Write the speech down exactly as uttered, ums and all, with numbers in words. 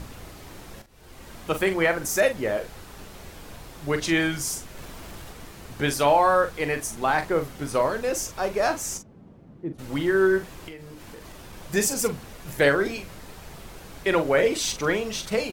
the thing we haven't said yet, which is bizarre in its lack of bizarreness, I guess. It's weird in... This is a very, in a way, strange take